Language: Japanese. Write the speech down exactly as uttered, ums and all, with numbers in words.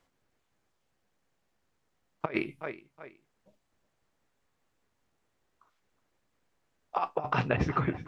はい、はい、はい。あ、わかんないです。これ。